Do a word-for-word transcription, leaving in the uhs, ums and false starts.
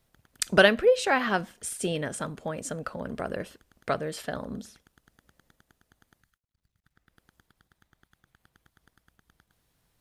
But I'm pretty sure I have seen at some point some Coen brother, brothers films.